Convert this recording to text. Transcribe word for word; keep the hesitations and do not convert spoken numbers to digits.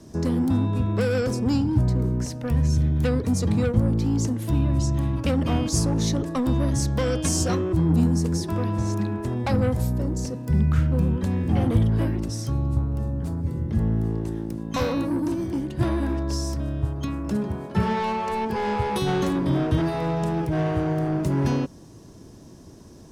People's need to express their insecurities and fears in our social unrest, but some views expressed are offensive and cruel, and it hurts. Oh, it hurts.